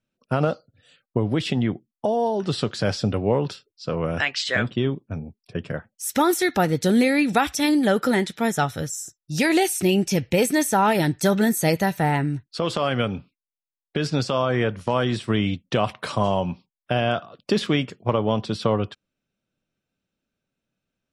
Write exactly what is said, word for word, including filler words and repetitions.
Anna, we're wishing you all the success in the world. So uh, thanks, Joe. Thank you and take care. Sponsored by the Dún Laoghaire Rathdown Local Enterprise Office. You're listening to Business Eye on Dublin South F M. So Simon, business eye advisory dot com. Uh, this week, what I want to sort of